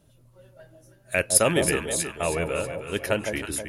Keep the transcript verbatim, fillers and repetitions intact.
At some events, however, the country is